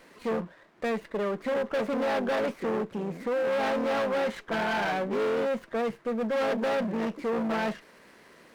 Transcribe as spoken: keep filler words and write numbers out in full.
Taskriaučiukas negarsiukį, sulanė vašką, viskas tik duoda bičių maš.